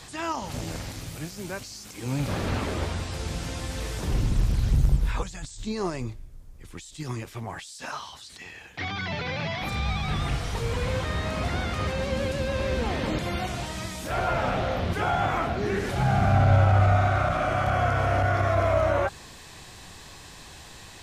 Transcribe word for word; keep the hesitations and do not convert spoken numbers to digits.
Sell! But isn't that stealing? How is that stealing if we're stealing it from ourselves, dude?